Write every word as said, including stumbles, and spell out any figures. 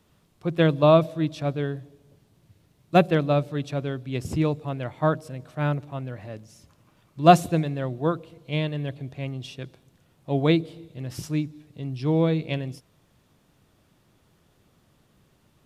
Put their love for each other, let their love for each other be a seal upon their hearts and a crown upon their heads. Bless them in their work and in their companionship, awake and asleep, in joy and in